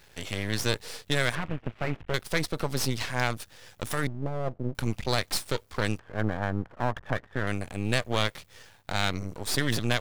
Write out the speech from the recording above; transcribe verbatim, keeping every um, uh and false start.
here is that, you know, it happens to Facebook. Facebook obviously have a very large and complex footprint and, and architecture and, and network, um, or series of networks